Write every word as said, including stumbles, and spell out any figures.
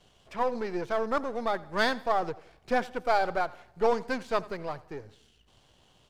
told me this. I remember when my grandfather testified about going through something like this.